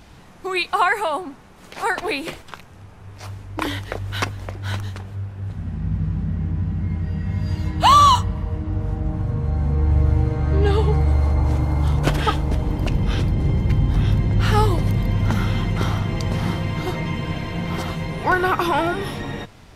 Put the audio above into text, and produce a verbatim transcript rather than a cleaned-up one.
We are home, aren't we? We're not home.